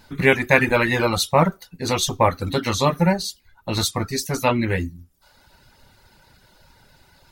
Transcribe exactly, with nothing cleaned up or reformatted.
El prioritari de la llei de l'esport és el suport en tots els ordres als esportistes d'alt nivell.